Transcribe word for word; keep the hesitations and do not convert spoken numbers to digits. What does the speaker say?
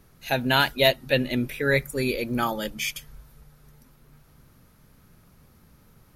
have not yet been empirically acknowledged.